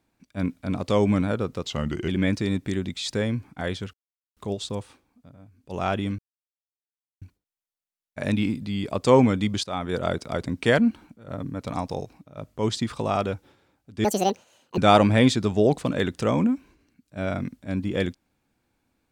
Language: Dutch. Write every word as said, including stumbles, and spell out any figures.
En, en atomen, hè, dat, dat zijn de elementen in het periodiek systeem. IJzer, koolstof, uh, palladium. En die, die atomen die bestaan weer uit, uit een kern uh, met een aantal uh, positief geladen deeltjes erin. En daaromheen zit een wolk van elektronen. Um, en die elektronen